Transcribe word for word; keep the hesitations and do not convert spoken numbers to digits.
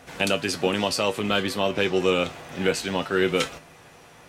end up disappointing myself and maybe some other people that are invested in my career, but